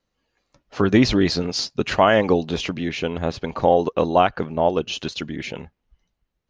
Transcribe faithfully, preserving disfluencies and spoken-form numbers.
For these reasons, the triangle distribution has been called a lack-of-knowledge distribution.